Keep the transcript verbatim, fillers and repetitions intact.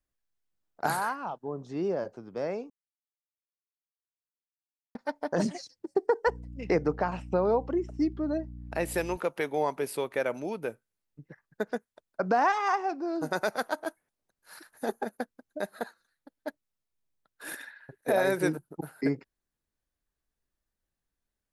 Ah, bom dia, tudo bem? Educação é o princípio, né? Aí você nunca pegou uma pessoa que era muda? Dado! Aí É, você você- descobriu